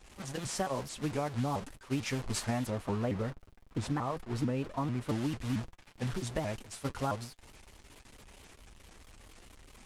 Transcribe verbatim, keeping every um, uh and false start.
themselves regard not the creature whose hands are for labor, whose mouth was made only for weeping, and whose back is for clouds.